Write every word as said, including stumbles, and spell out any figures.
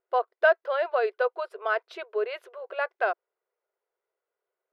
फकत थंय वयतकूच मातशी बरीच भूक लागता.